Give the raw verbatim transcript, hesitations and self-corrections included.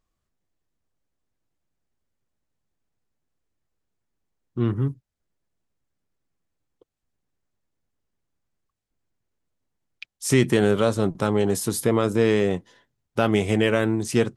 Ujú. Sí, tienes razón. También estos temas de también generan cierta